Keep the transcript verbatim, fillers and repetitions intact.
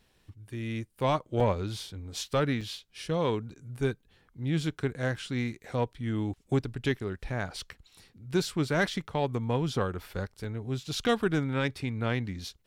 The thought was, and the studies showed, that music could actually help you with a particular task. This was actually called the Mozart effect, and it was discovered in the nineteen nineties.